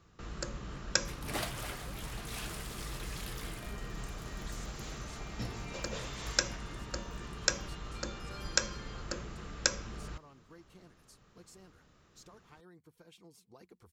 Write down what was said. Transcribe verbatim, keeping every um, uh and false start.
On great candidates like Sandra. Start hiring professionals like a professional.